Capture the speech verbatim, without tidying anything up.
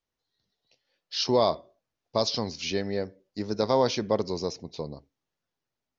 "Szła, patrząc w ziemię, i wydawała się bardzo zasmucona."